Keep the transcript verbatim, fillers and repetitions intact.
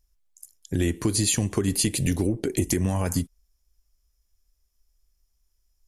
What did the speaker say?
Les positions politiques du groupe étaient moins radicales.